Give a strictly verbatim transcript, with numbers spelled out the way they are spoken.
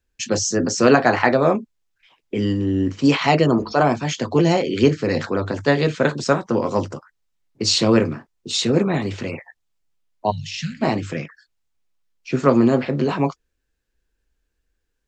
مش بس بس اقول لك على حاجه بقى. ال... في حاجه انا مقتنع ما ينفعش تاكلها غير فراخ، ولو اكلتها غير فراخ بصراحه تبقى غلطه. الشاورما. الشاورما يعني فراخ. اه الشاورما يعني فراخ. شوف رغم ان انا بحب اللحمه اكتر.